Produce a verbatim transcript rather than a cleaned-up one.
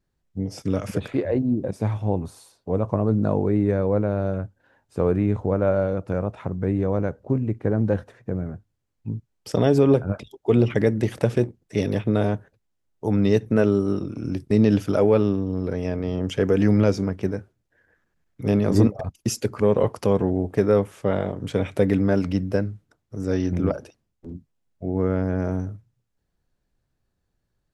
بس لا مبقاش فكرة. فيه اي اسلحه خالص، ولا قنابل نوويه، ولا صواريخ، ولا طيارات حربيه، ولا كل الكلام ده اختفي تماما. بس انا عايز اقول لك أنا- لو كل الحاجات دي اختفت، يعني احنا امنيتنا ال- الاتنين اللي في الاول يعني مش هيبقى ليهم لازمة كده. يعني ليه اظن بقى؟ في استقرار اكتر وكده، فمش هنحتاج المال جدا زي مم. دلوقتي. و